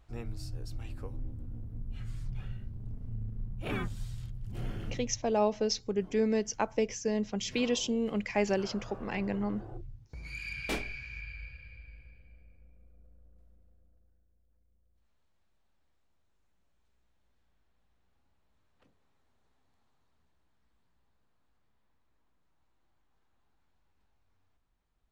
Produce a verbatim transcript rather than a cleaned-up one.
Name's is Michael. Kriegsverlaufes wurde Dömitz abwechselnd von schwedischen und kaiserlichen Truppen eingenommen.